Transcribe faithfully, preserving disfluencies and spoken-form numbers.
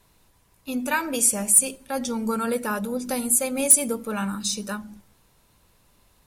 Entrambi i sessi raggiungono l'età adulta in sei mesi dopo la nascita.